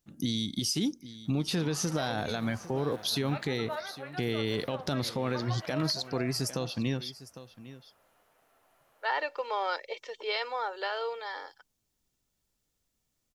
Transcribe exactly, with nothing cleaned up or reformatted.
Y, y sí, muchas veces la, la mejor opción que, que optan los jóvenes mexicanos es por irse a Estados Unidos. Claro, como estos días hemos hablado una